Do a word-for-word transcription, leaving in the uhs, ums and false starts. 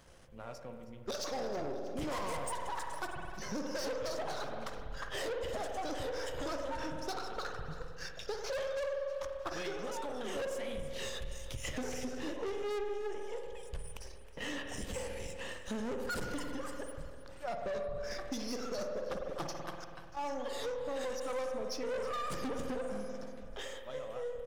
Nah, it's gonna be me. Let's go! No! Wait, let's go! Let's save! Oh, oh, I lost my chair. Why you laugh?